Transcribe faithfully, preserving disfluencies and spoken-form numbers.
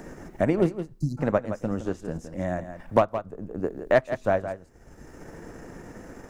And he was, he was thinking about insulin resistance and about the, the, the exercises